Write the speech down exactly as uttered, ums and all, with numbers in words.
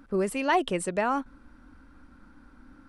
Who is he like, Isabel?